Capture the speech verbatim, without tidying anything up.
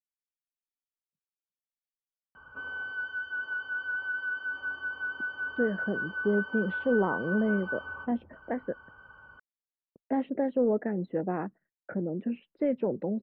对，很接近，是狼类的，但是但是但是但是我感觉吧，可能就是这种东